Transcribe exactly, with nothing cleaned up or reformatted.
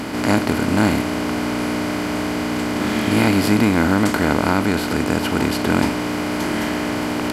active at night. Yeah, he's eating a hermit crab. Obviously, that's what he's doing.